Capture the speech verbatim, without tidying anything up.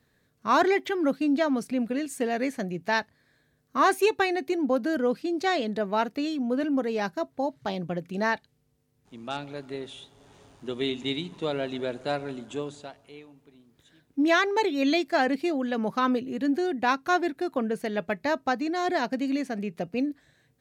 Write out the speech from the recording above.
ஆறு லட்சம் ரோஹிஞ்சா முஸ்லிம்களில் சிலரை சந்தித்தார். ஆசிய பயணத்தின் போது ரோஹிஞ்சா என்ற வார்த்தையை முதல் முறையாக போப் பயன்படுத்தினார். மியான்மர் எல்லைக்கு அருகே உள்ள முகாமில் இருந்து டாக்காவிற்கு கொண்டு செல்லப்பட்ட பதினாறு அகதிகளை சந்தித்த பின்